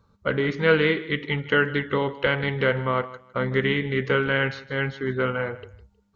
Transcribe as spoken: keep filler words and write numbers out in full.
Additionally, it entered the top ten in Denmark, Hungary, Netherlands and Switzerland.